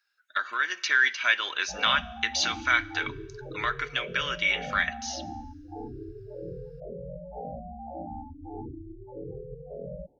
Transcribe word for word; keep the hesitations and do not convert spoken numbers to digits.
A hereditary title is not, ipso facto, a mark of nobility in France.